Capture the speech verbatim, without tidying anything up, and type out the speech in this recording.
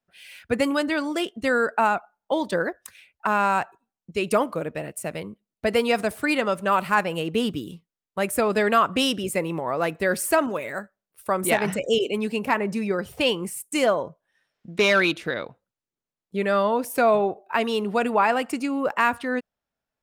But then when they're late, they're uh, older, uh, they don't go to bed at seven, but then you have the freedom of not having a baby. Like, so they're not babies anymore. Like they're somewhere from yeah. seven to eight and you can kind of do your thing still. Very true. You know? So, I mean, what do I like to do after